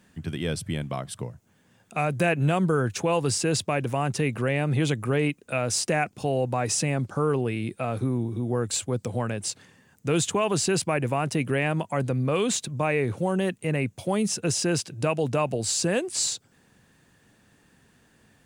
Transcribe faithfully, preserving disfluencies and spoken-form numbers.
to the E S P N box score. Uh, that number, twelve assists by Devontae Graham. Here's a great uh, stat poll by Sam Purley, uh, who who works with the Hornets. Those twelve assists by Devontae Graham are the most by a Hornet in a points assist double-double since